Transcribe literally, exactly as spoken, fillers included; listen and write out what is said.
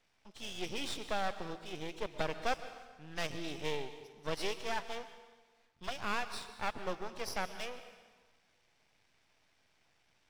उनकी यही शिकायत होती है कि बरकत नहीं है। वजह क्या है? मैं आज आप लोगों के सामने